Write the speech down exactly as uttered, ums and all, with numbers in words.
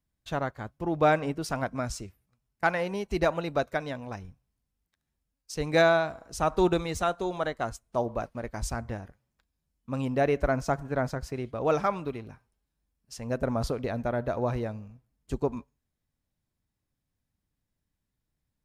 masyarakat. Perubahan itu sangat masif. Karena ini tidak melibatkan yang lain. Sehingga satu demi satu mereka taubat, mereka sadar. Menghindari transaksi-transaksi riba. Walhamdulillah. Sehingga termasuk di antara dakwah yang cukup